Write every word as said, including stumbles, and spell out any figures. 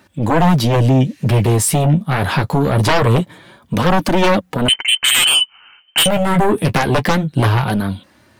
ᱜᱚᱲᱟ ᱡᱤᱭᱟᱹᱞᱤ, ᱜᱮᱰᱮ, ᱥᱤᱢ ᱟᱨ ᱦᱟᱹᱠᱩ ᱟᱨᱡᱟᱣ ᱨᱮ ᱵᱷᱟᱨᱚᱛ ᱨᱮᱭᱟᱜ ᱯᱚᱱᱚᱛ ᱛᱟᱢᱤᱞᱱᱟᱲᱩ ᱮᱴᱟᱜ ᱞᱮᱠᱟᱱ ᱞᱟᱦᱟ ᱟᱱᱟᱜ।